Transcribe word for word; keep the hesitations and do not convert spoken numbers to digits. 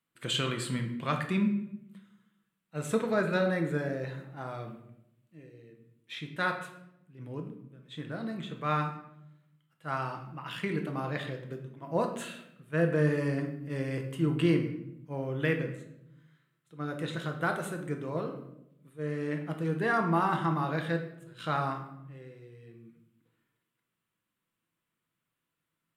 להתקשר ליישומים פרקטיים. אז Supervised Learning זה שיטת לימוד ב-Machine Learning שבה אתה מאכיל את המערכת בדוגמאות ובתיוגים או labels. זאת אומרת, יש לך דאטה סט גדול ואתה יודע מה המערכת צריכה